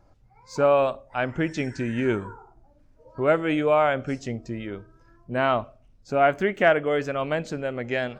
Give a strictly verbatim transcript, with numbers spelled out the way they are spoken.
So I'm preaching to you. Whoever you are, I'm preaching to you. Now, so I have three categories, and I'll mention them again.